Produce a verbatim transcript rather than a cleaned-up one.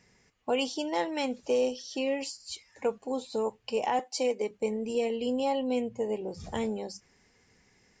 Originalmente, Hirsch propuso que "h" dependía linealmente de los años.